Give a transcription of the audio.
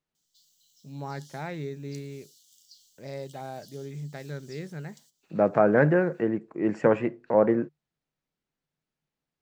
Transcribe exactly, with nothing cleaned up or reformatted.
O Muay Thai, ele é da, de origem tailandesa, né? Da Tailândia, ele, ele se ori, ori,